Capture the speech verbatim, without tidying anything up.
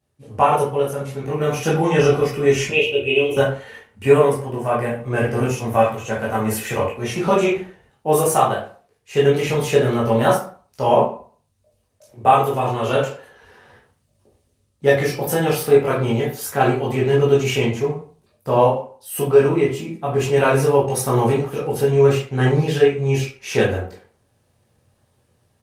Bardzo polecam Ci ten program, szczególnie, że kosztuje śmieszne pieniądze, biorąc pod uwagę merytoryczną wartość, jaka tam jest w środku. Jeśli chodzi o zasadę siedemdziesiąt siedem natomiast, to bardzo ważna rzecz, jak już oceniasz swoje pragnienie w skali od jednego do dziesięciu, to sugeruję Ci, abyś nie realizował postanowień, które oceniłeś na niżej niż siedem.